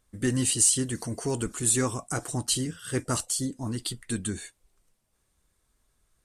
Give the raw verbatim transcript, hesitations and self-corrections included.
Bénéficier du concours de plusieurs apprentis répartis en équipes de deux.